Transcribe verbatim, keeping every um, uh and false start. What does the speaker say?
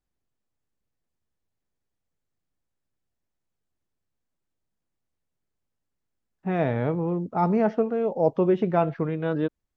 হ্যাঁ, উম, আমি আসলে অত বেশি গান শুনি না, যে